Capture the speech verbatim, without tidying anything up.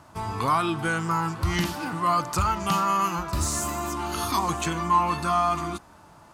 قلب من این وطن است، خاک مادر